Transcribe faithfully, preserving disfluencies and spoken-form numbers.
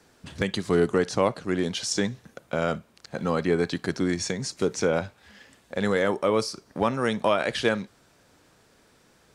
Thank you for your great talk. Really interesting. Uh, had no idea that you could do these things, but uh, anyway, I, I was wondering. Oh, actually, I'm.